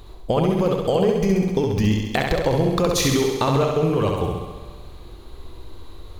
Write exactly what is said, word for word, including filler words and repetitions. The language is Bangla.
অনির্বাণ অনেক দিন অবধি একটা অহংকার ছিল আমরা অন্যরকম।